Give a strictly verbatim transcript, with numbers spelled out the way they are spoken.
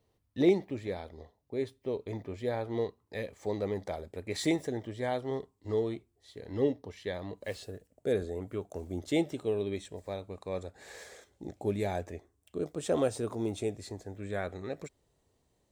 L'entusiasmo, questo entusiasmo è fondamentale, perché senza l'entusiasmo noi non possiamo essere, per esempio, convincenti quando dovessimo fare qualcosa con gli altri. Come possiamo essere convincenti senza entusiasmo? Non è possibile.